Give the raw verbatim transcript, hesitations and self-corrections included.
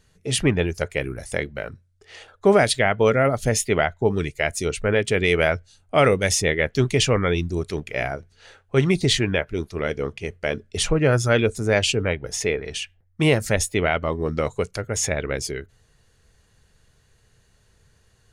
és mindenütt a kerületekben. Kovács Gáborral, a fesztivál kommunikációs menedzserével arról beszélgettünk, és onnan indultunk el, hogy mit is ünneplünk tulajdonképpen, és hogyan zajlott az első megbeszélés. Milyen fesztiválban gondolkodtak a szervezők.